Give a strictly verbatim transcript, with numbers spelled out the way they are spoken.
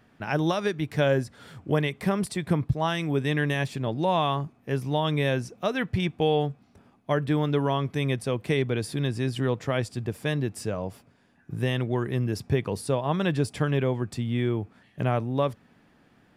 I love it because when it comes to complying with international law, as long as other people are doing the wrong thing, it's okay. But as soon as Israel tries to defend itself, then we're in this pickle. So I'm going to just turn it over to you, and I'd love